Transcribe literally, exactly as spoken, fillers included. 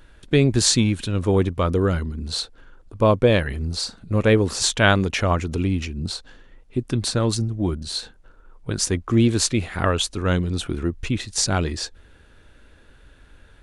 being perceived and avoided by the Romans, the barbarians, not able to stand the charge of the legions, hid themselves in the woods, whence they grievously harassed the Romans with repeated sallies.